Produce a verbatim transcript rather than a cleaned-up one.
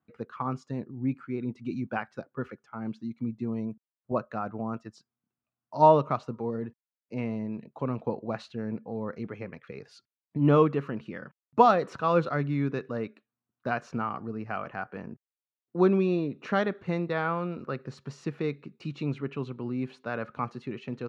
the constant recreating to get you back to that perfect time so that you can be doing what God wants. It's all across the board in quote-unquote Western or Abrahamic faiths. No different here. But scholars argue that, like, that's not really how it happened. When we try to pin down, like, the specific teachings, rituals, or beliefs that have constituted Shinto